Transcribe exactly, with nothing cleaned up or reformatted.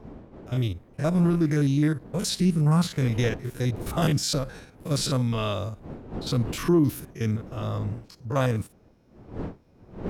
I mean, haven't really got a year. What's Stephen Ross gonna get if they find some uh, some uh, some truth in um, Brian